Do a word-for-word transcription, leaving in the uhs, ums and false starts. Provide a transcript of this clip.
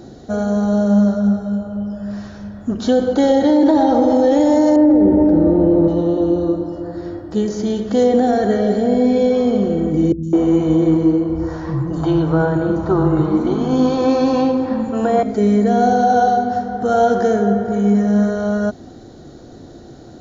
जो तेरे ना हुए तो किसी के न रहेंगे। दीवानी तो मेरी, मैं तेरा पागल पिया।